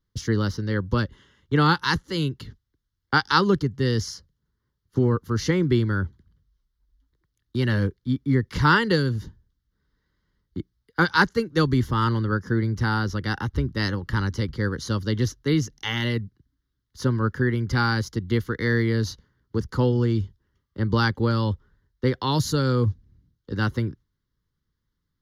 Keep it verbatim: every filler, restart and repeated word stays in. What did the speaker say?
history lesson there. But, you know, I, I think I, I look at this for, for Shane Beamer. You know, you're kind of – I think they'll be fine on the recruiting ties. Like, I, I think that'll kind of take care of itself. They just they just added some recruiting ties to different areas with Coley and Blackwell. They also – and I think